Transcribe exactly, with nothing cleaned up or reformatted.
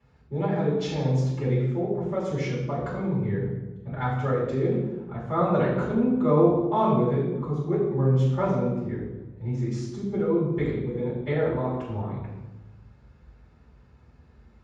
Then I had a chance to get a full professorship by coming here. And after I did, I found that I couldn't go on with it because Whitburn's president here, and he's a stupid old bigot with an airlocked mind.